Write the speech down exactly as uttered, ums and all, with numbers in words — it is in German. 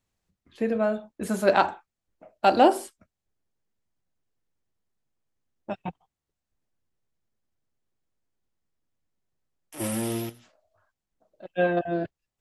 Fledermaus. Ist das ein A Atlas? Äh,